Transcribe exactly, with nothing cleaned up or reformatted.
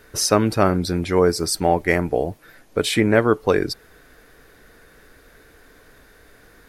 Sometimes enjoys a small gamble, but she never plays.